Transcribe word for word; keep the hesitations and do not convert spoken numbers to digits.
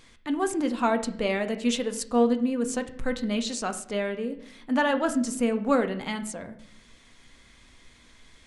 And wasn't it hard to bear that you should have scolded me with such pertinacious austerity, and that I wasn't to say a word in answer?